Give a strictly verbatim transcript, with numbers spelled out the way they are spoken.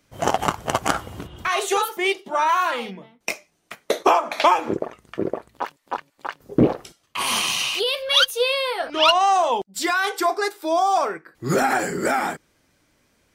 iShowSpeed Prime! Give me two! No! Giant chocolate fork!